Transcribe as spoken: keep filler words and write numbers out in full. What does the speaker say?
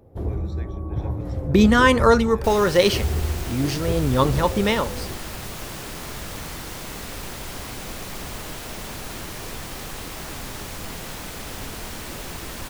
Benign early repolarization, usually in young healthy males.